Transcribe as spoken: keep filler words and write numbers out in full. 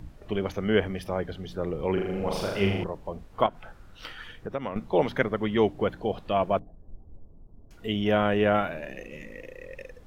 tuli vasta myöhemmistä aikaisemmista, oli muun muassa Euroopan Cup. Ja tämä on nyt kolmas kerta, kun joukkueet kohtaavat. Ja, ja